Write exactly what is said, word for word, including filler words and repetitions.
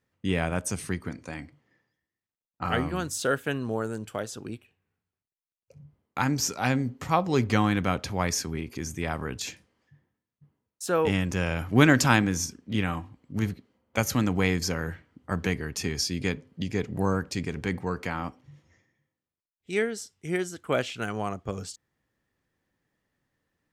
Yeah, that's a frequent thing. Um, Are you going surfing more than twice a week? I'm I'm probably going about twice a week is the average. So and uh, wintertime is, you know, we've that's when the waves are are bigger too. So you get you get worked, you get a big workout. Here's here's the question I want to post.